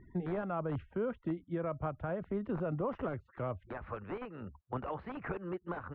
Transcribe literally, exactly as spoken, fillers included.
Ehren, aber ich fürchte, Ihrer Partei fehlt es an Durchschlagskraft. Ja, von wegen. Und auch Sie können mitmachen.